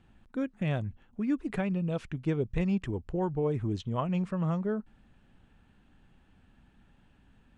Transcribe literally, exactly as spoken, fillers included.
Good man, will you be kind enough to give a penny to a poor boy who is yawning from hunger?